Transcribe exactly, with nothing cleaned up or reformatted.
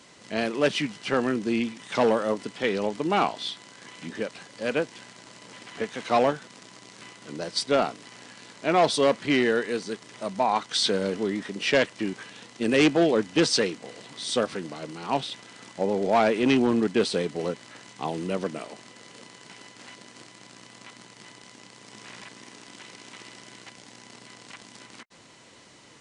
and it lets you determine the color of the tail of the mouse. You hit edit, pick a color, and that's done. And also up here is a, a box uh, where you can check to enable or disable surfing by mouse, although why anyone would disable it, I'll never know.